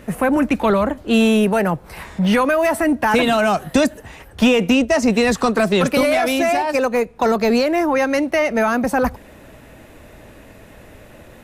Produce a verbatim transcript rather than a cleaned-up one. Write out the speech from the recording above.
Fue multicolor y bueno, yo me voy a sentar. Sí, no, no, tú quietita si tienes contraseñas. Porque tú me avisas. Sé que, lo que con lo que viene, obviamente, me van a empezar las...